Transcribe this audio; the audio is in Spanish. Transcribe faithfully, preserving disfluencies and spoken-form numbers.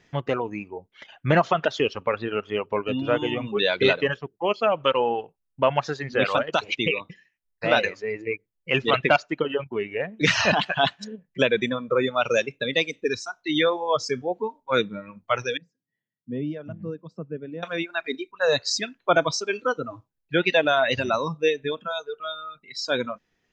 ¿cómo te lo digo? Menos fantasioso, por así decirlo, porque tú sabes que John Wick ya, claro. tiene sus cosas, pero vamos a ser sinceros. Es fantástico. ¿eh? claro. Sí, sí, sí. El fantástico John Wick, ¿eh? Claro, tiene un rollo más realista. Mira qué interesante, yo hace poco, bueno, un par de veces, me vi hablando uh-huh. de cosas de pelea, me vi una película de acción para pasar el rato, ¿no? Creo que era la era la dos de, de otra de otra saga, no,